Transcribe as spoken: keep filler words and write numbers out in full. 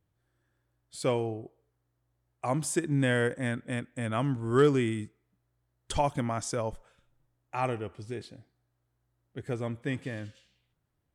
So I'm sitting there and and and I'm really talking myself out of the position because I'm thinking,